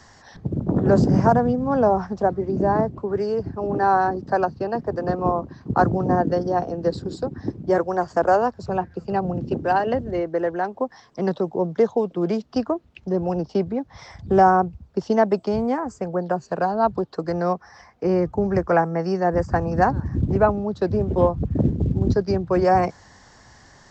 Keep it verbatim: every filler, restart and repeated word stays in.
Los, ahora mismo la, nuestra prioridad es cubrir unas instalaciones que tenemos, algunas de ellas en desuso y algunas cerradas, que son las piscinas municipales de Vélez Blanco, en nuestro complejo turístico del municipio. La piscina pequeña se encuentra cerrada, puesto que no eh, cumple con las medidas de sanidad. Llevan mucho tiempo, mucho tiempo ya